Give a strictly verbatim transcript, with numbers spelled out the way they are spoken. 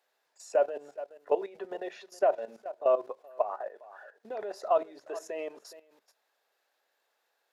seven, fully diminished seven of five. Notice I'll use the same